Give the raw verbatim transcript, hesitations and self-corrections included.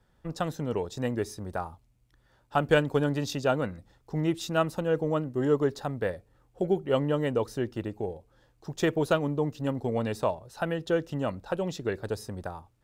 창순으로 진행됐습니다. 한편 권영진 시장은 국립시남선열공원 묘역을 참배, 호국 영령의 넋을 기리고 국채보상운동기념공원에서 삼일절 기념 타종식을 가졌습니다.